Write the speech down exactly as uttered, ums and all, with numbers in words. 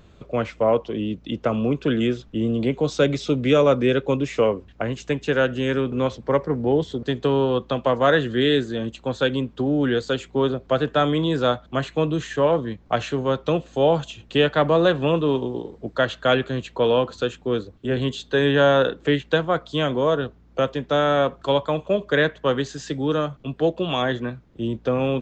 com asfalto e, e tá muito liso e ninguém consegue subir a ladeira quando chove. A gente tem que tirar dinheiro do nosso próprio bolso, tentou tampar várias vezes, a gente consegue entulho, essas coisas, para tentar amenizar. Mas quando chove, a chuva é tão forte que acaba levando o, o cascalho que a gente coloca, essas coisas. E a gente tem, já fez até vaquinha agora para tentar colocar um concreto para ver se segura um pouco mais, né? E então